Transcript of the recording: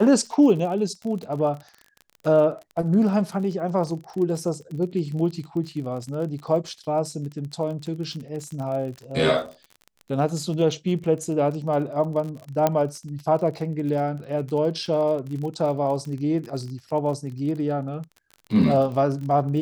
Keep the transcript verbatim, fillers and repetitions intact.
alles cool, ne, alles gut, aber äh, an Mülheim fand ich einfach so cool, dass das wirklich Multikulti war, ne? Die Kolbstraße mit dem tollen türkischen Essen halt. Äh, ja. Dann hattest du da Spielplätze, da hatte ich mal irgendwann damals einen Vater kennengelernt, er Deutscher, die Mutter war aus Nigeria, also die Frau war aus Nigeria, ne? Mhm. Äh, war, war mega